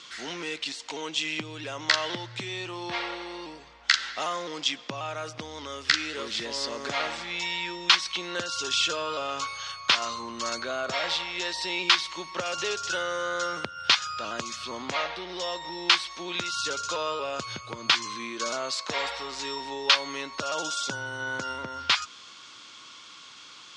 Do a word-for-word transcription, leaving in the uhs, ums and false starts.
Fume que esconde olha maloqueiro, aonde para as dona vira. Hoje é só grave e uísque nessa chola. Carro na garagem é sem risco pra Detran. Tá inflamado, logo os polícia cola. Quando virar as costas eu vou aumentar o som.